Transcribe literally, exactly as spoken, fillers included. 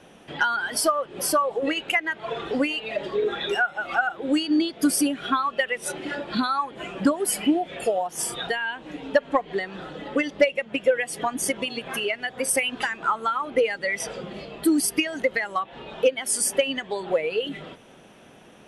Uh, so, so we cannot. We uh, uh, we need to see how there is how those who cause the the problem will take a bigger responsibility, and at the same time allow the others to still develop in a sustainable way.